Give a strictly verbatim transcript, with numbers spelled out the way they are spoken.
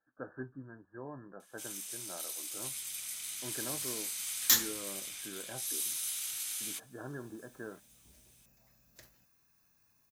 Das sind Dimensionen, das fällt dann die Kinnlade runter. Und genauso für, für Erdbeben. Wir haben hier um die Ecke